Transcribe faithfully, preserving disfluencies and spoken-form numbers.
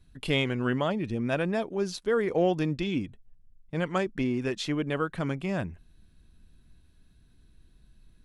came and reminded him that Annette was very old indeed, and it might be that she would never come again.